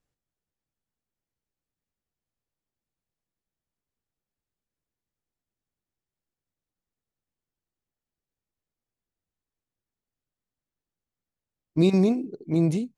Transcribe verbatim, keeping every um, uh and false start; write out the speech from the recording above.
مين مين مين دي؟